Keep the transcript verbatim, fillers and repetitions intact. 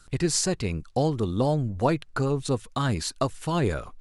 It is setting all the long white curves of ice afire.